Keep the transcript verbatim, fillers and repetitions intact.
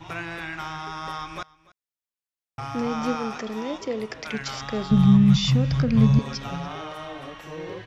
Найди в интернете электрическая зубная щетка для детей.